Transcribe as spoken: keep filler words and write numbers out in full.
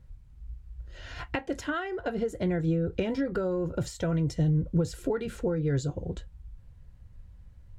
At the time of his interview, Andrew Gove of Stonington was forty-four years old.